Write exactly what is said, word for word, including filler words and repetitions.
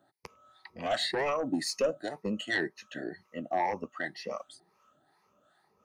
I shall be stuck up in caricature in all the print shops.